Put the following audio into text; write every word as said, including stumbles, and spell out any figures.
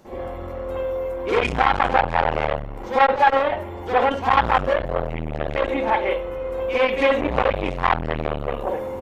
এই সাপ আসার কারণে সরকারে যখন সাপ আসে বেশি থাকে, এই বেশি করে কি সাপ নিয়ন্ত্রণ করে।